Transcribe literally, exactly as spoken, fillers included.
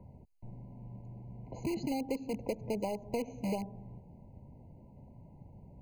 Смешно, ты шутка сказал, спасибо.